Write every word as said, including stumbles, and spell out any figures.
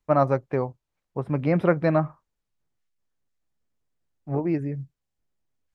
बना सकते हो, उसमें गेम्स रख देना, वो भी इजी है।